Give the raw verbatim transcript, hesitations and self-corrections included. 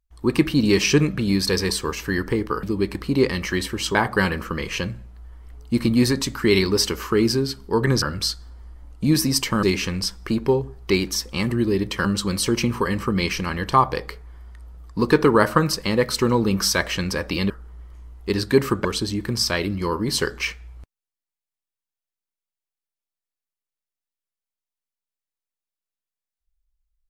Wikipedia shouldn't be used as a source for your paper. The Wikipedia entries for background information. You can use it to create a list of phrases, organisms. Use these terms, people, dates, and related terms when searching for information on your topic. Look at the reference and external links sections at the end. It is good for sources you can cite in your research.